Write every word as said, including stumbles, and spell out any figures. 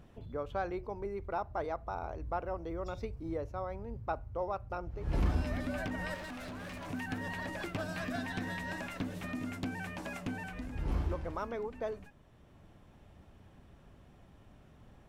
Yo salí con mi disfraz para allá, para el barrio donde yo nací, y esa vaina impactó bastante. Lo que más me gusta es el